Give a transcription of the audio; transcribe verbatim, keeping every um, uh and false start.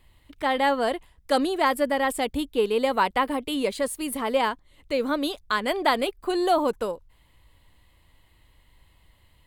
कार्डावर कमी व्याजदरासाठी केलेल्या वाटाघाटी यशस्वी झाल्या तेव्हा मी आनंदाने खुललो होतो.